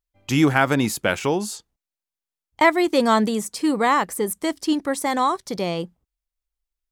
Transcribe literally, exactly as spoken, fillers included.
Do you have any specials? Everything on these two racks is fifteen percent off today.